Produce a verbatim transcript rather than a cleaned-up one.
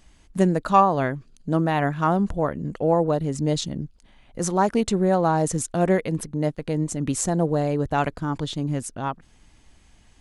then the caller, no matter how important or what his mission, is likely to realize his utter insignificance and be sent away without accomplishing his objective.